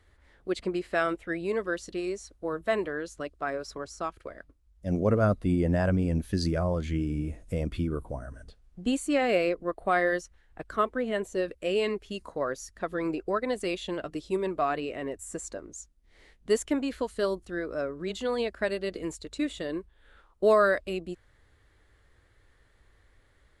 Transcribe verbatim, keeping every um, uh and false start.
which can be found through universities or vendors like BioSource software. And what about the anatomy and physiology A N P requirement? B C I A requires a comprehensive A N P course covering the organization of the human body and its systems. This can be fulfilled through a regionally accredited institution or a B